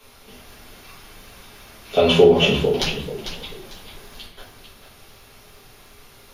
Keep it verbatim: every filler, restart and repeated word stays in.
Thanks for watching.